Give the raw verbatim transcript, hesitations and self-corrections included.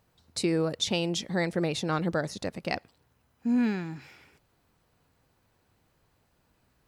to change her information on her birth certificate. Hmm.